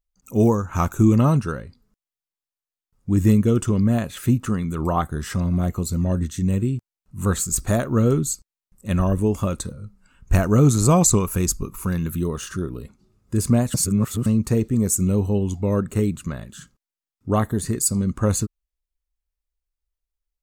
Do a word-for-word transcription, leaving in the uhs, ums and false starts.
or Haku and Andre. We then go to a match featuring the Rockers Shawn Michaels and Marty Jannetty versus Pat Rose and Arvel Hutto. Pat Rose is also a Facebook friend of yours truly. This match is the same taping as the No Holds Barred cage match. Rockers hit some impressive